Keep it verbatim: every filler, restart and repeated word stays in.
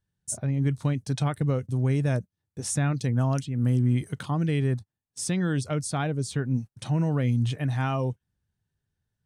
I think a good point to talk about the way that the sound technology maybe accommodated singers outside of a certain tonal range and how